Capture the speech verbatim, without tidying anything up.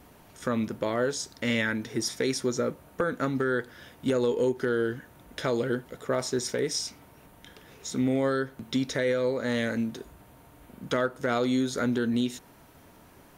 from the bars, and his face was a burnt umber, yellow ochre color across his face. Some more detail and dark values underneath